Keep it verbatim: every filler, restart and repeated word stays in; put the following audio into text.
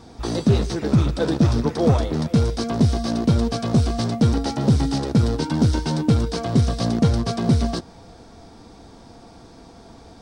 and dance to the beat of the digital boy.